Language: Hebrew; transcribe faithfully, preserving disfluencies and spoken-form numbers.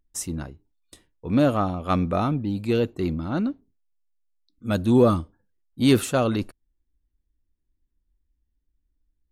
סיני. אומר הרמב"ם באיגרת תימן, מדוע אי אפשר להיכנס